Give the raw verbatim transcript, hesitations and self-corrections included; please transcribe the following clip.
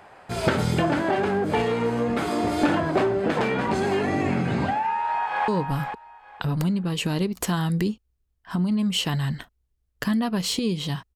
oba abamwe nibajwara ebitambi hamwe n'emishanana kandi abashaija